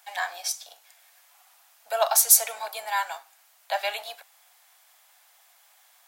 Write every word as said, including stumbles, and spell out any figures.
náměstí. Bylo asi sedm hodin ráno. Davy lidí